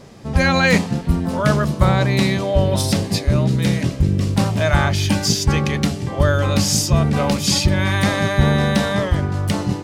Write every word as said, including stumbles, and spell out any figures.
Deli, where everybody wants to tell me that I should stick it where the sun don't shine.